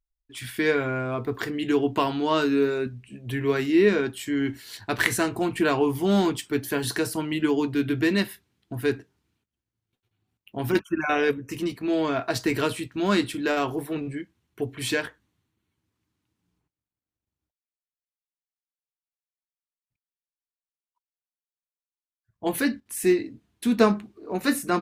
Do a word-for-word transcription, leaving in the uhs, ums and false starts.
Tu fais euh, à peu près mille euros par mois de, du, du loyer. euh, tu, après cinq ans, tu la revends, tu peux te faire jusqu'à cent mille euros de, de bénéf, en fait. En fait, tu l'as euh, techniquement euh, acheté gratuitement et tu l'as revendu pour plus cher. En fait, c'est tout un, en fait, c'est d'un